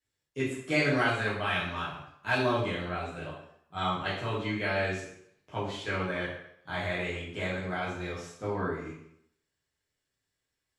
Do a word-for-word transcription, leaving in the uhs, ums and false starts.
It's Gavin Rossdale by a mile. I love Gavin Rossdale. Um, I told you guys post-show that I had a Gavin Rossdale story